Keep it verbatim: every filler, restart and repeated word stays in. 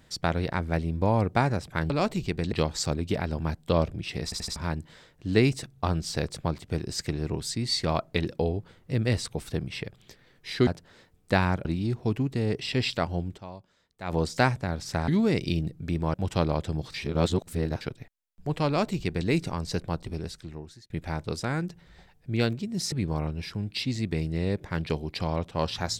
برای اولین بار بعد از پنجاهی که به پنجاه سالگی علامت دار میشه اصطلاحاً Late Onset Multiple Sclerosis یا ال او ام اس گفته میشه. شاید در حدود شش دهم تا دوازده درصد شیوع این بیمار مطالعات مختلف فعلا شده. مطالعاتی که به Late Onset Multiple Sclerosis میپردازند میانگین سن بیمارانشون چیزی بین پنجاه و چهار تا شصت